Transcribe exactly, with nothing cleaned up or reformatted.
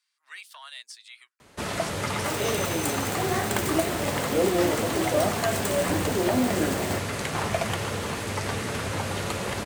refinance it. You could.